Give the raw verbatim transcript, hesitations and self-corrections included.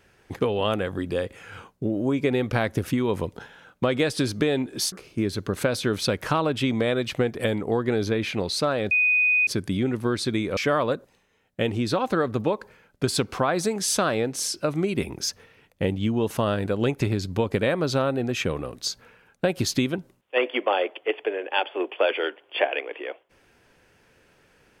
go on every day. We can impact a few of them. My guest has been, he is a professor of psychology, management, and organizational science at the University of Charlotte, and he's author of the book, The Surprising Science of Meetings. And you will find a link to his book at Amazon in the show notes. Thank you, Stephen. Thank you, Mike. It's been an absolute pleasure chatting with you.